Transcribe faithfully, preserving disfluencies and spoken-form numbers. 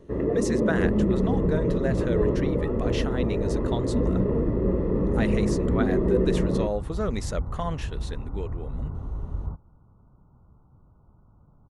Missus Batch was not going to let her retrieve it by shining as a consoler. I hasten to add that this resolve was only subconscious in the good woman.